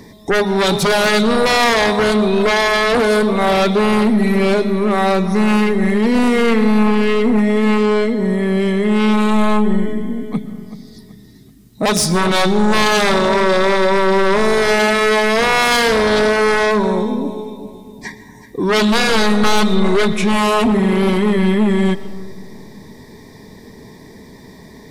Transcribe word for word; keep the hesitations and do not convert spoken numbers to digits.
قوة إلا بالله العلي العظيم حسبنا الله ونعم الوكيل.